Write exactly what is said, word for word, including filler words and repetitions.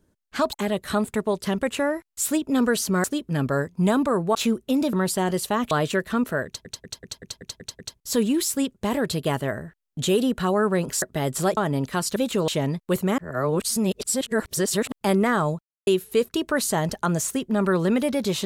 helps at a comfortable temperature. Sleep Number Smart Sleep Number, number one to individual satisfaction, your comfort, so you sleep better together. J D Power ranks beds like fun and customization with matters. And now, save fifty percent on the Sleep Number limited edition